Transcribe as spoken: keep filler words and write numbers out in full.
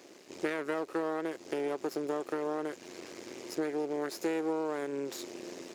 may have Velcro on it. Maybe I'll put some Velcro on it to make it a little more stable, and